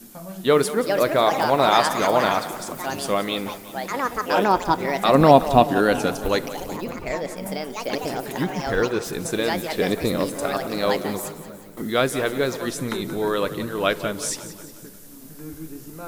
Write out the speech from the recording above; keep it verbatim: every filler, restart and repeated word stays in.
Yo, to speak, like, uh, I want to ask you, I want to ask you something. So, I mean, I don't know off the top of your head. I don't know off the top of your head, but like, can you compare this incident to anything else? You compare this incident to anything else that's happening out in the, you guys, have you guys recently, or like in your lifetime,